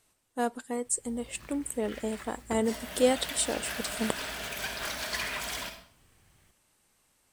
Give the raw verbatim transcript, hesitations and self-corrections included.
war bereits in der Stummfilmära eine begehrte Schauspielerin.